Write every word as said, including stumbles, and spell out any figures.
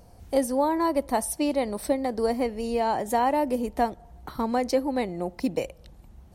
އެ ޒުވާނާގެ ތަސްވީރެއް ނުފެންނަ ދުވަހެއް ވީއްޔާ ޒާރާގެ ހިތަށް ހަމަޖެހުމެއް ނުކިބޭ